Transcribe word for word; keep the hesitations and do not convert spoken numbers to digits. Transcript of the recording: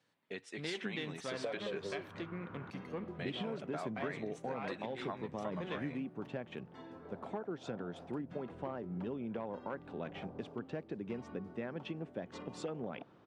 It's extremely suspicious. Because this invisible armor also provides U V protection, the Carter Center's three point five million dollar art collection is protected against the damaging effects of sunlight.